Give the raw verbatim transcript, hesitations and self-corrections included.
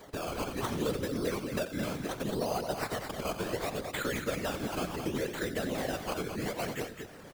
Obviously a little bit late, but no, there's been a lot of stuff. Obviously, I have a trade right now, not to be a trade done yet. Obviously, I want to